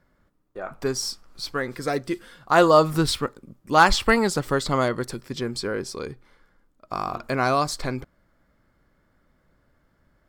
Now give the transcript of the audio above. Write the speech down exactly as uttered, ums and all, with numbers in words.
Yeah. This spring, because I do, I love the spring. Last spring is the first time I ever took the gym seriously, uh, and I lost ten.